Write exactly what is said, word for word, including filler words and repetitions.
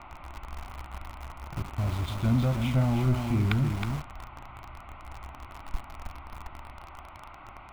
It has a stand-up shower here.